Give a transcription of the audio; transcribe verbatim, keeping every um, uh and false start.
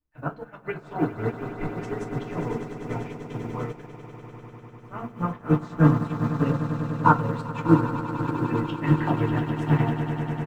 Another hundred soldiers with existing shovels rushed to the work. Some knocked good stones from the cliff, others threw them to the village and covered them with sand.